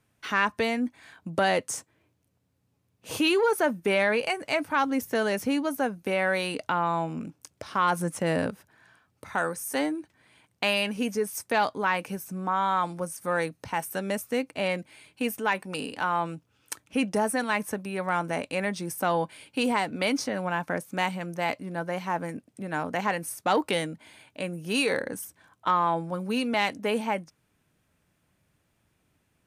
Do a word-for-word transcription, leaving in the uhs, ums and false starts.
happen, but he was a very, and, and probably still is, he was a very um, positive person. And he just felt like his mom was very pessimistic, and he's like me. Um, he doesn't like to be around that energy. So he had mentioned when I first met him that, you know, they haven't, you know, they hadn't spoken in years. Um, when we met, they had